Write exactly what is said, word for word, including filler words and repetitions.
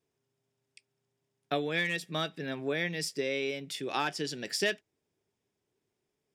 Awareness Month and Awareness Day into autism acceptance.